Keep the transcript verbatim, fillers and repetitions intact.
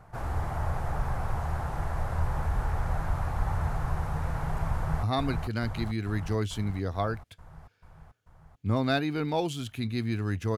Muhammad cannot give you the rejoicing of your heart. No, not even Moses can give you the rejoicing.